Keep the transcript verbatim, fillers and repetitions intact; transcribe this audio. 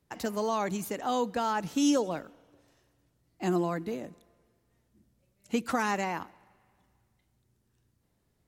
to the Lord. He said, "Oh, God, heal her." And the Lord did. He cried out.